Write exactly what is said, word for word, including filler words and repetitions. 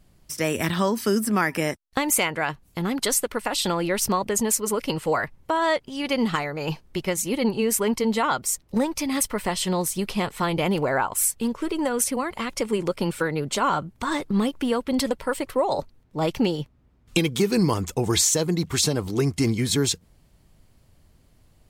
Stay at Whole Foods Market. I'm Sandra, and I'm just the professional your small business was looking for. But you didn't hire me because you didn't use LinkedIn Jobs. LinkedIn has professionals you can't find anywhere else, including those who aren't actively looking for a new job, but might be open to the perfect role, like me. In a given month, over seventy percent of LinkedIn users